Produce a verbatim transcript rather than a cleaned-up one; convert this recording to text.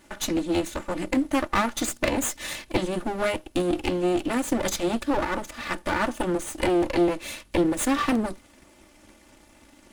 اللي هي يفتحوا لي انتر ارش سبيس اللي هو اللي لازم اشيكها واعرفها حتى اعرف المس... المساحة